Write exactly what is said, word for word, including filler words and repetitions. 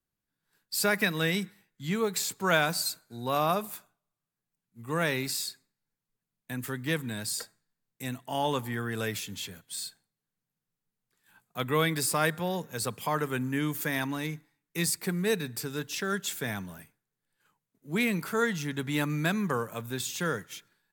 Secondly, you express love, grace, and forgiveness in all of your relationships. A growing disciple, as a part of a new family, is committed to the church family. We encourage you to be a member of this church,